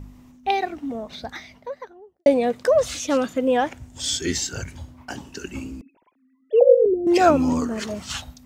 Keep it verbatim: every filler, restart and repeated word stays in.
hermosa. Estamos acá con un señor. ¿Cómo se llama, señor? César Antolín. ¿Qué amor?